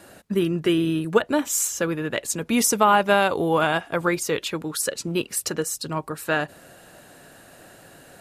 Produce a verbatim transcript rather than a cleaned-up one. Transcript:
then the witness, so whether that's an abuse survivor or a researcher, will sit next to the stenographer